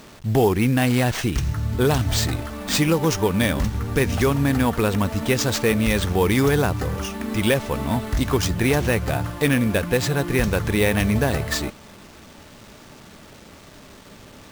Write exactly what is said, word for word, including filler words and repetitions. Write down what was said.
Μπορεί να ιαθεί. Λάμψη. Σύλλογος Γονέων Παιδιών με Νεοπλασματικές Ασθένειες Βορείου Ελλάδος. Τηλέφωνο είκοσι τρία δέκα ενενήντα τέσσερα τριάντα τρία ενενήντα έξι.